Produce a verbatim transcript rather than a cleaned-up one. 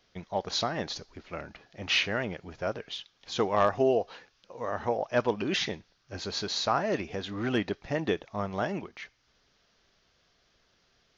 all the science that we've learned and sharing it with others. So our whole, our whole evolution as a society has really depended on language.